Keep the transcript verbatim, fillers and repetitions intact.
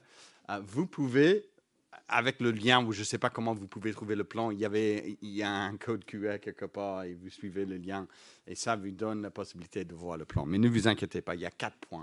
Euh, vous pouvez, avec le lien, ou je ne sais pas comment vous pouvez trouver le plan, il y, avait, il y a un code Q R quelque part et vous suivez le lien et ça vous donne la possibilité de voir le plan. Mais ne vous inquiétez pas, il y a quatre points.